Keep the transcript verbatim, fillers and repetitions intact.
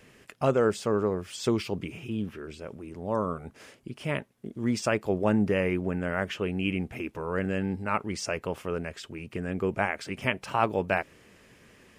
other sort of social behaviors that we learn. You can't recycle one day when they're actually needing paper and then not recycle for the next week and then go back. So you can't toggle back.